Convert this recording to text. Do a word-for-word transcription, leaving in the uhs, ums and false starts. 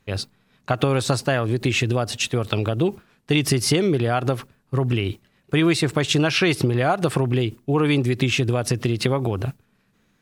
который составил в две тысячи двадцать четвёртом году тридцать семь миллиардов рублей, превысив почти на шесть миллиардов рублей уровень две тысячи двадцать третьего года.